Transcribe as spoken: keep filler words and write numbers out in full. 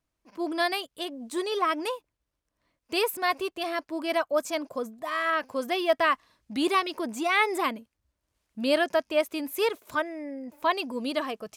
पुग्न नै एक जुनी लाग्ने? त्यसमाथि त्यहाँ पुगेर ओछ्यान खोज्दाखोज्दै यता बिरामीको ज्यान जाने! मेरो त त्यस दिन शिर फनफनी घुमिरहेको थियो।